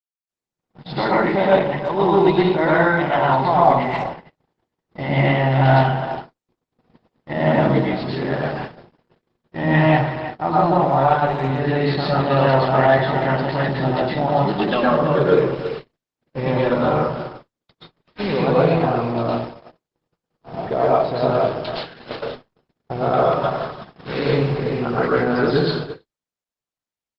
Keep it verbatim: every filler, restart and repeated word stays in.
started a little league there, and I was talking. And, uh, and we get to, and I don't know why we did something else, but I actually tried to play too much more, which we don't do. And, uh, anyway, um, uh, I got, uh, uh, in, in my this.